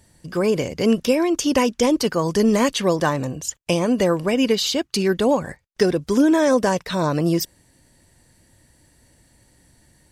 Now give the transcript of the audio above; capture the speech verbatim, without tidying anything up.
Graded and guaranteed identical to natural diamonds. And they're ready to ship to your door. Go to Blue Nile dot com and use